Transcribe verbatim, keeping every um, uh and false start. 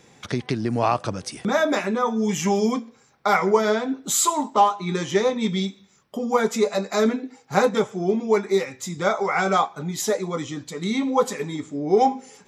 حقيقي لمعاقبته. ما معنى وجود أعوان السلطة إلى جانب قوات الأمن هدفهم هو الاعتداء على النساء ورجال التعليم وتعنيفهم